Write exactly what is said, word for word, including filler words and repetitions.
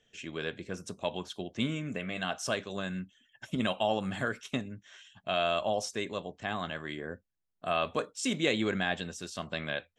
issue with it because it's a public school team. They may not cycle in, you know, all American, uh, all state level talent every year. Uh, but C B A, you would imagine this is something that